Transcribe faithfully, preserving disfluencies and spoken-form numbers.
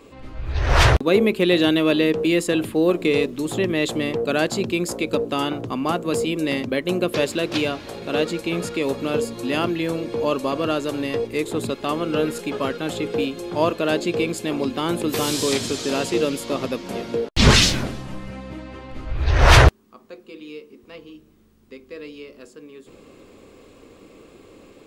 Dubai में खेले जाने वाले पी एस एल फोर के दूसरे मैच में कराची किंग्स के कप्तान हम्माद वसीम ने बैटिंग का फैसला किया। कराची किंग्स के ओपनर्स लियाम लियोंग और बाबर आजम ने एक सौ सत्तावन रन की पार्टनरशिप की और कराची किंग्स ने मुल्तान सुल्तान को एक सौ तिरासी रन का हदफ किया। अब तक के लिए इतना ही। देखते रहिए एस एन न्यूज़।